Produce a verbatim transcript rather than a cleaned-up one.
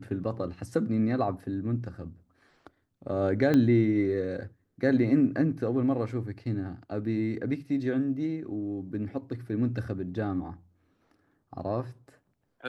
في البطل، حسبني إني ألعب في المنتخب. آه قال لي آه قال لي إن أنت أول مرة أشوفك هنا، أبي أبيك تيجي عندي وبنحطك في منتخب الجامعة. عرفت؟